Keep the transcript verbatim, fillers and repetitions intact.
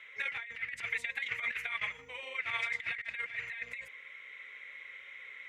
The right bitch appreciate you from the start. Oh Lord, get the right tactics.